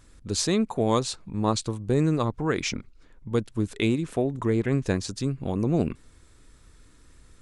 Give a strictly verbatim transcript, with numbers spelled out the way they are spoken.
The same cause must have been in operation, but with eighty-fold greater intensity on the Moon.